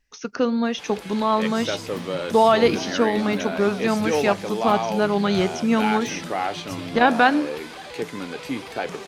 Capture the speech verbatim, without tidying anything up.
sıkılmış, çok bunalmış, doğayla iç içe olmayı çok özlüyormuş, yaptığı tatiller ona yetmiyormuş. Ya ben